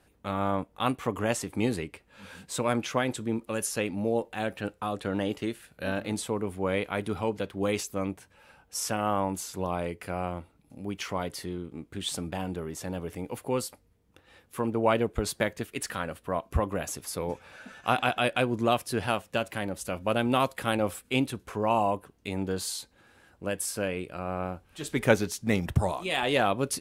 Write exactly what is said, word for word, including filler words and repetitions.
uh, unprogressive music. So I'm trying to be, let's say, more alter alternative uh, in sort of way. I do hope that Wasteland sounds like uh, we try to push some boundaries and everything. Of course, from the wider perspective, it's kind of pro progressive. So I, I, I would love to have that kind of stuff, but I'm not kind of into prog in this, let's say... Uh, just because it's named prog. Yeah, yeah, but